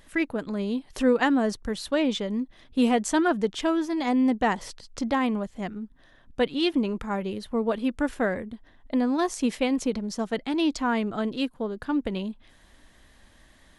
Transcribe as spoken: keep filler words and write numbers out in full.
Frequently, through Emma's persuasion, he had some of the chosen and the best to dine with him, but evening parties were what he preferred, and unless he fancied himself at any time unequal to company,